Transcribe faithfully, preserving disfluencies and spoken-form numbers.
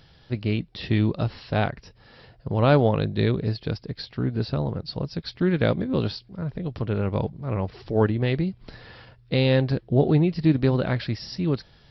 navigate to effect. And what I want to do is just extrude this element. So let's extrude it out. Maybe we'll just, I think we'll put it at about, I don't know, forty maybe. And what we need to do to be able to actually see what's